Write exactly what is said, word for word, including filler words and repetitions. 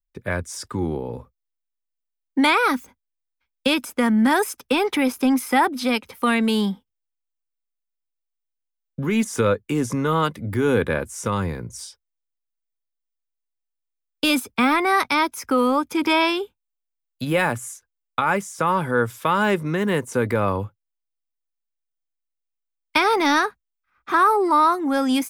at school? Math. It's the most interesting subject for me. Risa is not good at science. Is Anna at school today? Yes, I saw her five minutes ago. Anna, how long will you